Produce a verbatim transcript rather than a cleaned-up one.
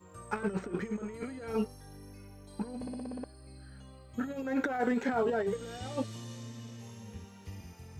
อ่านหนังสือพิมพ์วันนี้หรือยังรู้เรื่องนั้นกลายเป็นข่าวใหญ่ไปแล้ว